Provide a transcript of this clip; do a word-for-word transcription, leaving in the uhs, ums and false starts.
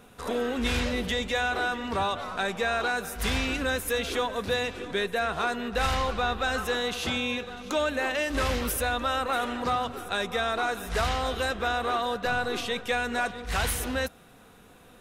خونین جگرم را اگر از تیر سه شعبه بدهند آب عوض شیر، گل نو ثمرم را اگر از داغ برادر شکند خصم